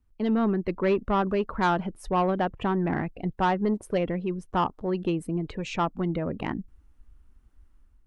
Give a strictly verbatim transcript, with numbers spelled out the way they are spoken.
In a moment the great Broadway crowd had swallowed up John Merrick, and five minutes later he was thoughtfully gazing into a shop window again.